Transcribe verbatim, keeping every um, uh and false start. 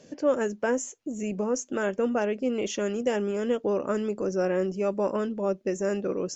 تو از بس زیباست مردم برای نشانی در میان قرآن میگذارند یا با آن باد بزن درست